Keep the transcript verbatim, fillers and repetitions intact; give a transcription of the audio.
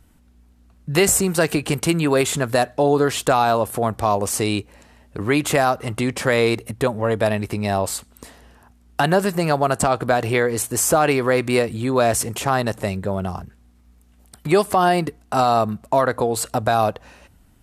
This seems like a continuation of that older style of foreign policy. Reach out and do trade and don't worry about anything else. Another thing I want to talk about here is the Saudi Arabia, U S, and China thing going on. You'll find um, articles about